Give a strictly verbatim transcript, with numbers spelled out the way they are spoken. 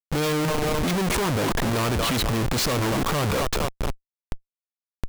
No, even Thorndyke could not accuse me of dishonorable conduct.